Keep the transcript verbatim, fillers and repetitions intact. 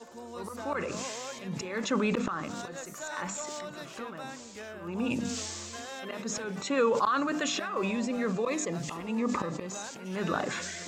Reporting and dare to redefine what success and fulfillment truly mean. In episode two, on with the show, using your voice and finding your purpose in midlife.